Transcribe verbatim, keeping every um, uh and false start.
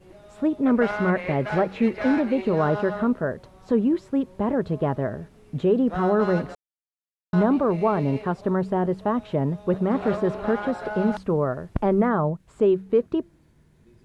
Sleep Number smart beds let you individualize your comfort, so you sleep better together. J D Power ranks number one in customer satisfaction with mattresses purchased in-store. And now, save fifty percent